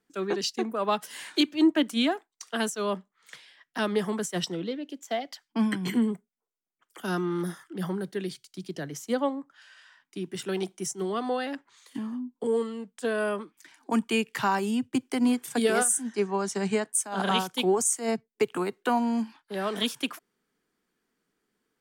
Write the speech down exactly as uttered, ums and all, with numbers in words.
da wieder stimmt. Aber ich bin bei dir. Also, äh, wir haben eine sehr schnelllebige Zeit. Mhm. ähm, wir haben natürlich die Digitalisierung, die beschleunigt das noch einmal. Ja. Und, äh, und die K I bitte nicht vergessen, ja, die was ja jetzt eine richtig, große Bedeutung. Ja, und richtig